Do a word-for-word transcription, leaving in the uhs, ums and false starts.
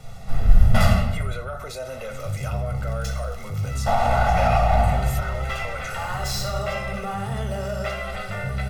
He was a representative of the avant-garde art movements and found poetry. I saw my love